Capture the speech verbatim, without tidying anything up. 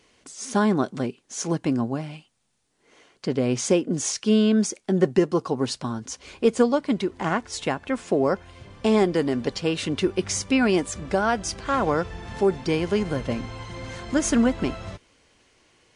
silently slipping away. Today, Satan's schemes and the biblical response. It's a look into Acts chapter four and an invitation to experience God's power for daily living. Listen with me.